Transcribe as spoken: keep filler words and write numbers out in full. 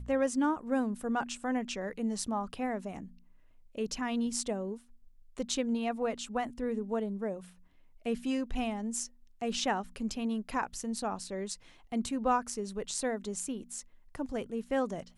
There was not room for much furniture in the small caravan. A tiny stove, the chimney of which went through the wooden roof, a few pans, a shelf containing cups and saucers, and two boxes which served as seats, completely filled it.